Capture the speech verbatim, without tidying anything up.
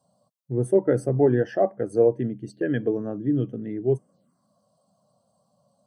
Высокая соболья шапка с золотыми кистями была надвинута на его